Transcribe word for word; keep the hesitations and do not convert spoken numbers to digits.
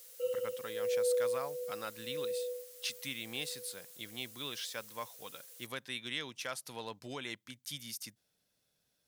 про которую я вам сейчас сказал, она длилась четыре месяца, и в ней было шестьдесят два хода. И в этой игре участвовало более пятьдесят